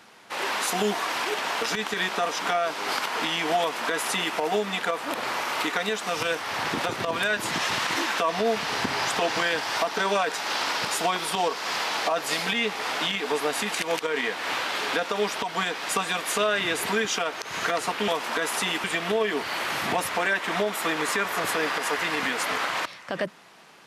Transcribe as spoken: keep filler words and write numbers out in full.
слуг, жителей Торжка и его гостей и паломников. И, конечно же, вдохновлять к тому, чтобы отрывать свой взор от земли и возносить его горе. Для того, чтобы, созерцая и слыша красоту гостей земною, воспарять умом своим и сердцем своим красоте небесной. Как